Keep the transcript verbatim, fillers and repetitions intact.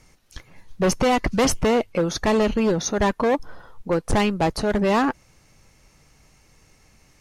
Besteak beste, Euskal Herri osorako Gotzain Batzordea